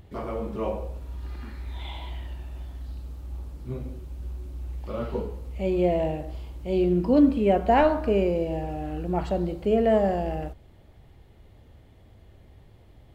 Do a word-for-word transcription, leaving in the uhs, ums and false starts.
Vabbè, un troppo. Hij, uh, hij een gunti atau que uh, lo marchan de tela